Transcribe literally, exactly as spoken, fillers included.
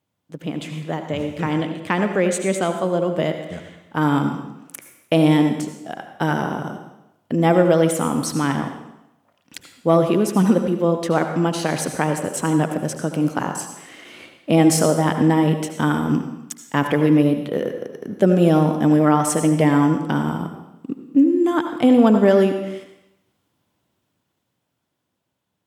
the pantry that day. Kind of kind of braced yourself a little bit. Yeah. Um, and uh, never really saw him smile. Well, he was one of the people, to our much to our surprise, that signed up for this cooking class. And so that night, um, after we made uh, the meal and we were all sitting down, uh, not anyone really